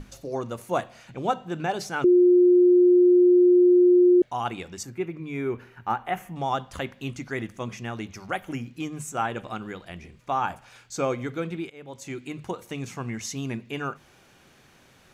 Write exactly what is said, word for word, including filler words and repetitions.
for the foot. And what the Metasound audio, this is giving you uh, F mod type integrated functionality directly inside of Unreal Engine five. So you're going to be able to input things from your scene and inter